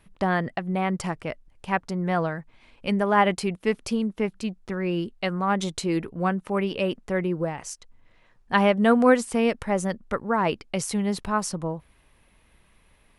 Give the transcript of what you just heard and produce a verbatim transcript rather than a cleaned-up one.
Dunn of Nantucket, Captain Miller, in the latitude fifteen fifty-three and longitude one forty-eight thirty west. I have no more to say at present, but write as soon as possible.